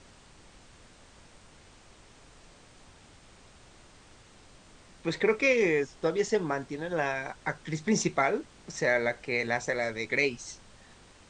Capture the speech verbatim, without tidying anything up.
Pues creo que todavía se mantiene la actriz principal, o sea, la que la hace la de Grace.